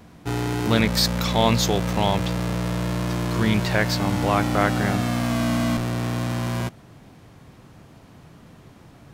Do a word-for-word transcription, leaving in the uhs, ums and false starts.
Linux console prompt. Green text on black background.